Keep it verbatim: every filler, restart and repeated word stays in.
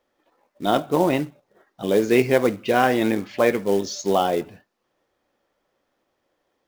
Not going unless they have a giant inflatable slide.